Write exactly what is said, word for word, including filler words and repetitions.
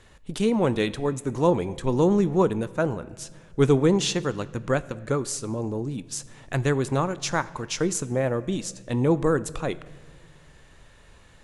He came one day towards the gloaming to a lonely wood in the fenlands, where the wind shivered like the breath of ghosts among the leaves, and there was not a track or trace of man or beast, and no birds piped.